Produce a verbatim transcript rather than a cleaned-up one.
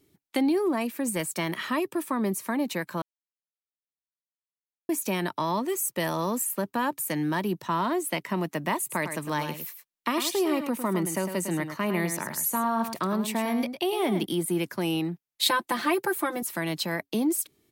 The new life-resistant, high-performance furniture collection withstand all the spills, slip-ups, and muddy paws that come with the best parts, parts of life. life. Ashley high-performance sofas and recliners are soft, on-trend, and easy to clean. Shop the high-performance furniture in